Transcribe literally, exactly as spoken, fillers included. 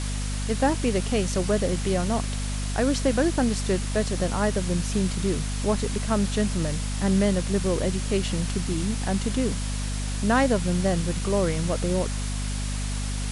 If that be the case, or whether it be or not, I wish they both understood better than either of them seem to do, what it becomes gentlemen and men of liberal education to be and to do. Neither of them then would glory in what they ought